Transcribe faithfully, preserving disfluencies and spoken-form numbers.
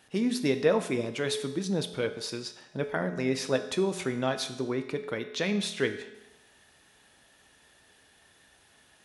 He used the Adelphi address for business purposes, and apparently he slept two or three nights of the week at Great James Street.